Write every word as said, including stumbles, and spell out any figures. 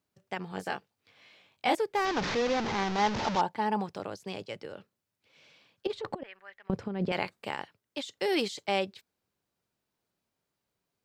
jöttem haza. Ezután a férjem elment a Balkánra motorozni egyedül. És akkor én voltam otthon a gyerekkel. És ő is egy